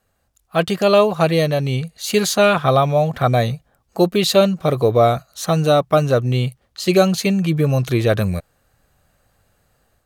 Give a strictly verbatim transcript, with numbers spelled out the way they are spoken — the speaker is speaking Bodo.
आथिखालाव हरियाणानि सिरसा हालामाव थानाय गोपी चंद भार्गवआ सानजा पान्जाबनि सिगांसिन गिबिमंत्री जादोंमोन।